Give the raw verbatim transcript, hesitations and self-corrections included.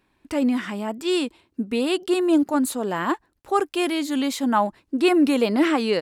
फोथायनो हाया दि बे गेमिं कनस'लआ फ'र के रिज'ल्युसनआव गेम गेलेनो हायो।